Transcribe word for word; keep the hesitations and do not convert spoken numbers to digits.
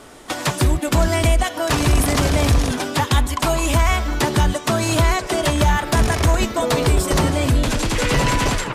झूठ बोलने दा कोई रीजन नहीं, ना आज कोई है ना कल कोई है, तेरे यार दा कोई कंपटीशन नहीं।